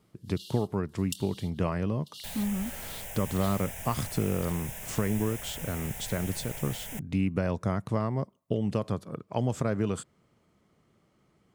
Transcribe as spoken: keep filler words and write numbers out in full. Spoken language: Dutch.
de Corporate Reporting Dialogue. Mm-hmm. Dat waren acht um, frameworks en standard setters die bij elkaar kwamen, omdat dat allemaal vrijwillig